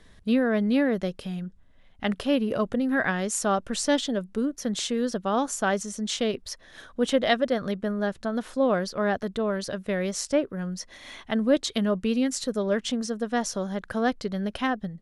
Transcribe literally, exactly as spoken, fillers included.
Nearer and nearer they came, and Katy, opening her eyes, saw a procession of boots and shoes of all sizes and shapes, which had evidently been left on the floors or at the doors of various staterooms, and which, in obedience to the lurchings of the vessel, had collected in the cabin.